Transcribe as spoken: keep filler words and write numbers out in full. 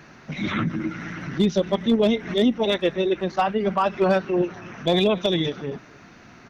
जी sir, पति वहीं यहीं पर रहते थे, लेकिन शादी के बाद जो है तो बेंगलोर चले गए थे।